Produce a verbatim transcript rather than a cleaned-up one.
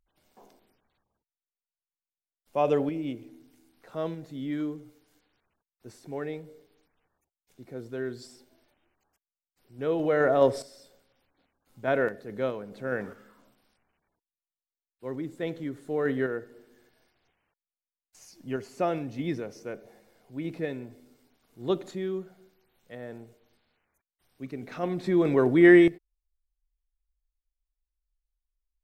Father, we come to you this morning because there's nowhere else better to go and turn. Lord, we thank you for your, your Son, Jesus, that we can look to and we can come to when we're weary.